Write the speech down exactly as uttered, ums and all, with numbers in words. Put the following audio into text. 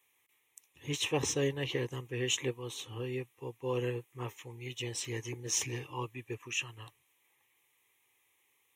هیچ وقت سعی نکردم بهش لباسهای با بار مفهومی جنسیتی مثل آبی بپوشانم.